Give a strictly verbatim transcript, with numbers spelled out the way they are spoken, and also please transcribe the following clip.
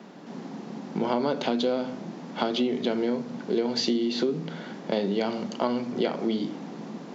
Mohamed Taji Haji Jamil Leong Yee Soo and Yang Ng Yak Whee